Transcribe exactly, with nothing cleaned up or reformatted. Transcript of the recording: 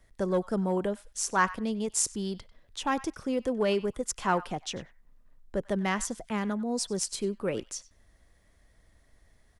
The locomotive, slackening its speed, tried to clear the way with its cowcatcher, but the mass of animals was too great.